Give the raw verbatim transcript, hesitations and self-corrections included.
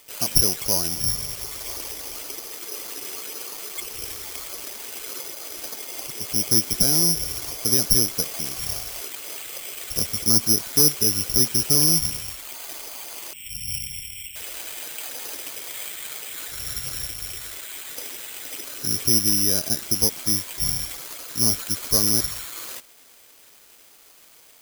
uphill climb. Just increase the power for the uphill section. Process motor looks good, there's a speed controller. You can see the uh, axle box is nicely sprung there.